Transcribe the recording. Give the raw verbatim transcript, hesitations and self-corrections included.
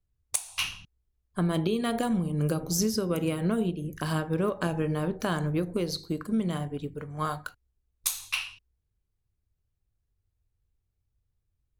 Amadiini agamwe nigakuza eizooba rya Nohiri aha biro abiri na bitaano by'okwezi kwa ikumi n'abiri buri mwaka.